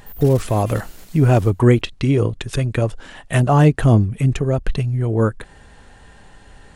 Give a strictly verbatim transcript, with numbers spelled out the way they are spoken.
Poor father, you have a great deal to think of, and I come interrupting your work.